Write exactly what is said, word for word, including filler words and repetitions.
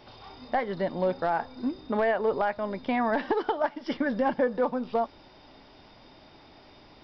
That just didn't look right. The way it looked like on the camera, it looked like she was down there doing something.